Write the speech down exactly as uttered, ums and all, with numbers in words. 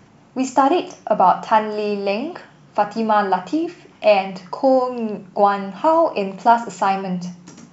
we studied about Tan Lee Leng, Fatimah Lateef and Koh Nguang How in class assignment